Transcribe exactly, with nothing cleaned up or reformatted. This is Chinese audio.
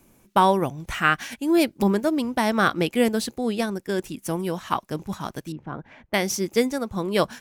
包容他，因为我们都明白嘛，每个人都是不一样的个体，总有好跟不好的地方，但是真正的朋友